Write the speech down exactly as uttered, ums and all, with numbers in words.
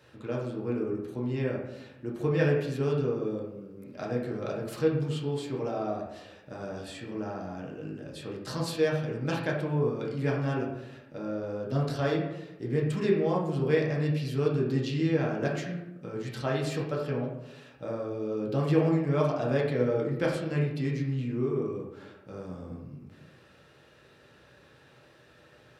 Donc là, vous aurez le, le, premier, le premier épisode euh, avec, euh, avec Fred Bousseau sur, la, euh, sur, la, la, sur les transferts et le mercato euh, hivernal euh, dans le trail. Et bien tous les mois, vous aurez un épisode dédié à l'actu euh, du trail sur Patreon, euh, d'environ une heure avec euh, une personnalité du milieu. Euh, euh,